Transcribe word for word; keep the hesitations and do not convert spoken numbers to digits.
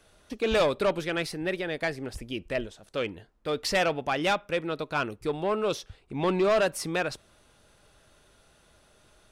Και λέω, ο τρόπος για να έχεις ενέργεια είναι να κάνεις γυμναστική. Τέλος, αυτό είναι. Το ξέρω από παλιά, πρέπει να το κάνω. Και ο μόνος, η μόνη ώρα της ημέρας